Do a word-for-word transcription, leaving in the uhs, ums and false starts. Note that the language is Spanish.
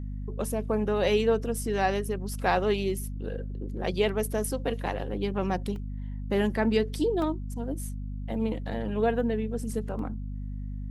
O sea, cuando he ido a otras ciudades he buscado y es- eh, la hierba está súper cara, la hierba mate. Pero en cambio aquí no, ¿sabes? En mi- en el lugar donde vivo sí se toma.